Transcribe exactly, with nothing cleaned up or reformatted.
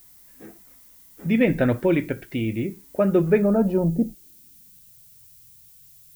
Diventano polipeptidi quando vengono aggiunti